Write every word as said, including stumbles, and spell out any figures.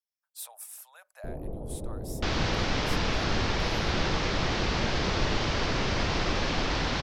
So flip that and you'll start seeing